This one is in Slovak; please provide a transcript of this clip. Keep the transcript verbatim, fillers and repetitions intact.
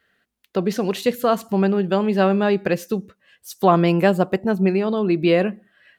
To by som určite chcela spomenúť veľmi zaujímavý prestup z Flamenga za pätnásť miliónov libier.